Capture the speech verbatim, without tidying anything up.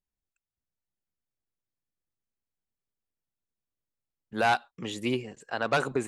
لا مش دي، انا بخبز